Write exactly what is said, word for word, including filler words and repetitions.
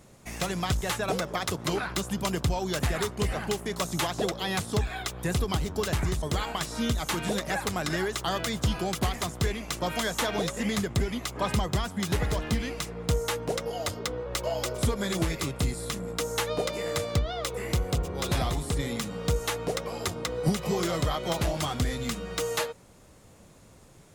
Tell the mad girl said I'm about to blow. Don't sleep on the ball, you're dead close to profit cause you wash it with iron soap. Then stole my hit code like this. A rap machine, I produce an S for my lyrics. R P G gon' pass and spitting. But for yourself when you see me in the building. Cause my rounds be living got healing. So many ways to diss you. Well, I will say you. Who put your rapper on my menu?